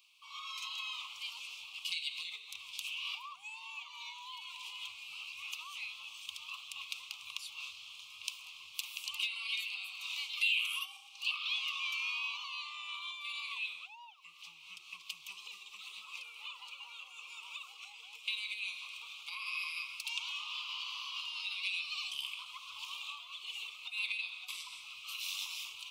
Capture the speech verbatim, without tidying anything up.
Can you dig it? Can I get a meow? Can I get a Can I get a Can I get a Can I get a